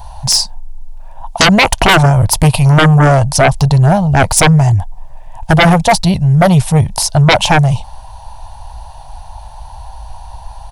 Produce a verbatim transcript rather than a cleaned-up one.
I am not clever at speaking long words after dinner, like some men, and I have just eaten many fruits and much honey.